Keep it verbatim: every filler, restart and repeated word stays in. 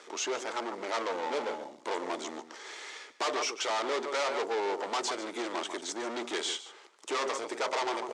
Ρωσία θα είχαμε μεγάλο Βέβαια. προβληματισμό. Πάντως, ξαναλέω ότι πέρα από το κομμάτι της εθνικής μας και τις δύο νίκες και όλα τα θετικά πράγματα που